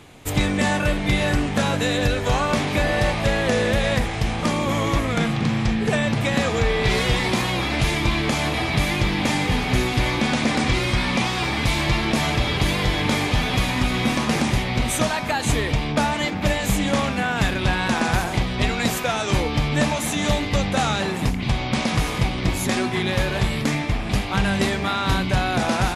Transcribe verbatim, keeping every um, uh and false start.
Es que me arrepienta del boquete, uh, del que huí. Uso la calle para impresionarla, en un estado de emoción total. Cero killer, a nadie mata.